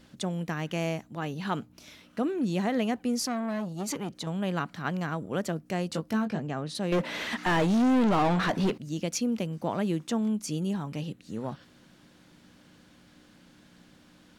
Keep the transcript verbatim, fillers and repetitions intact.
重大嘅遺憾。咁而喺另一邊廂咧，以色列總理納坦雅胡咧就繼續加強游說誒、呃、伊朗核協議嘅簽訂國咧要終止呢項嘅協議。